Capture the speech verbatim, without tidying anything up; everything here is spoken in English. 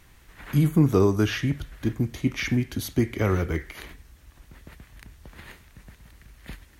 even though the sheep didn't teach me to speak Arabic.